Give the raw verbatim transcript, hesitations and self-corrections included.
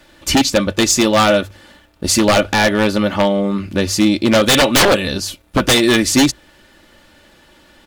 teach them, but they see a lot of they see a lot of agorism at home. They see, you know, they don't know what it is, but they they see.